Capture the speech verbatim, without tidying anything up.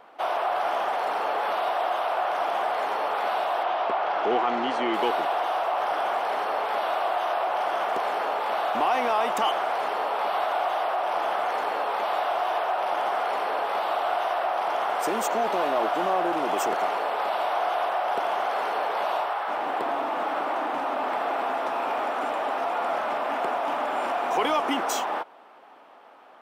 後半にじゅうごふん、前が空いた。選手交代が行われるのでしょうか。これはピンチ。